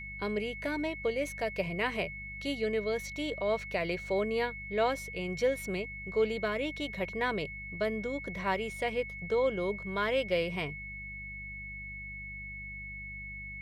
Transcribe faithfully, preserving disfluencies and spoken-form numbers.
अमरीका में पुलिस का कहना है कि university of California, Los Angeles में गोलीबारी की घटना में बंदूकधारी सहित दो लोग मारे गए हैं।